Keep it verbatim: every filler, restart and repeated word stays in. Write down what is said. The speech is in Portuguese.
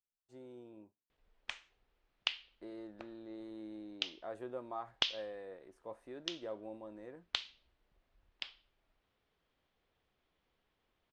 ele ajuda Mark é, Scofield de alguma maneira.